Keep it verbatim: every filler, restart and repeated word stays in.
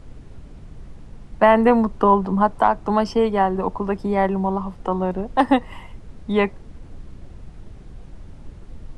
Ben de mutlu oldum. Hatta aklıma şey geldi, okuldaki yerli malı haftaları. Yak